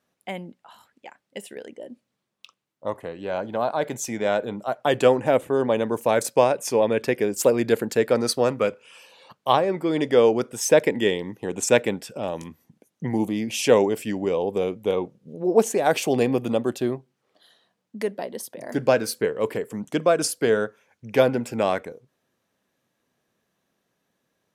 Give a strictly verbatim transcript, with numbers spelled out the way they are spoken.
And, oh, yeah, it's really good. Okay, yeah, you know, I, I can see that, and I, I don't have her in my number five spot, so I'm going to take a slightly different take on this one, but I am going to go with the second game here, the second um, movie, show, if you will, the, the, what's the actual name of the number two? Goodbye Despair. Goodbye Despair, okay, from Goodbye Despair, Gundam Tanaka.